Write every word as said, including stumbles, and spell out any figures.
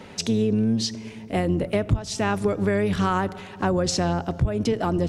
schemes, and the airport staff worked very hard. I was uh, appointed on the